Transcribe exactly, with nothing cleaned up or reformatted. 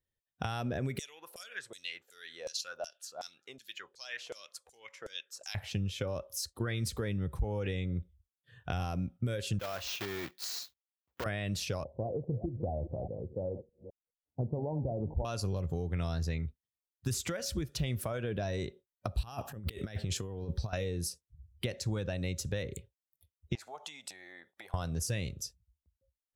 Um, and we get all the photos we need for a year. So that's um, individual player shots, portraits, action shots, green screen recording, um, merchandise shoots, brand shots. Right? It's a big day photo. So it's a long day, requires a lot of organising. The stress with Team Photo Day, apart from get, making sure all the players get to where they need to be, is what do you do behind the scenes?